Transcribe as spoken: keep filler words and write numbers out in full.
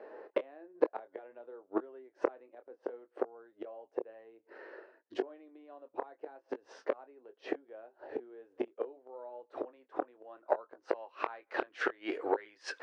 And I've got another really exciting episode for y'all today. Joining me on the podcast is Scotty Lechuga, who is the overall twenty twenty-one Arkansas High Country Race